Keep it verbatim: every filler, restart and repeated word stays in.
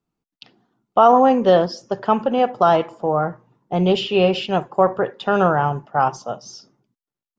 Following this, the company applied for "Initiation of Corporate Turnaround Process".